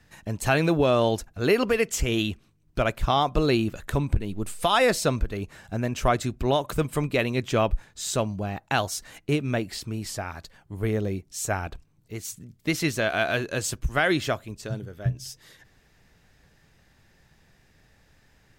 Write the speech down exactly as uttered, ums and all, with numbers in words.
and telling the world a little bit of tea, but I can't believe a company would fire somebody and then try to block them from getting a job somewhere else. It makes me sad, really sad. It's This is a, a, a very shocking turn of events.